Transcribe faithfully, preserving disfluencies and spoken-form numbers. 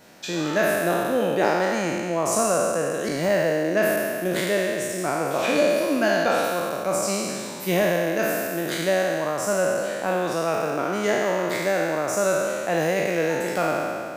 الملف نقوم بعملية مواصلة تدعيم هذا الملف من خلال الاستماع للضحية، ثم البحث والتقصي في هذا الملف من خلال مراسلة الوزارات المعنية أو من خلال مراسلة الهياكل التي قامت